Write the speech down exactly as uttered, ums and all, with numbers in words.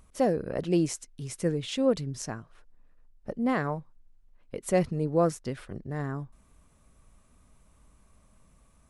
So, at least, he still assured himself. But now, it certainly was different now.